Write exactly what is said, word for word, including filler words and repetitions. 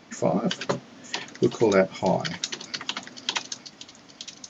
five. We'll call that high.